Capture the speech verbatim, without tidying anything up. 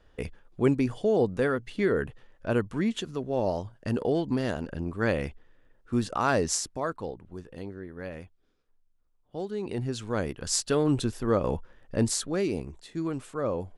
when behold there appeared at a breach of the wall an old man and gray, whose eyes sparkled with angry ray, holding in his right a stone to throw, and swaying to and fro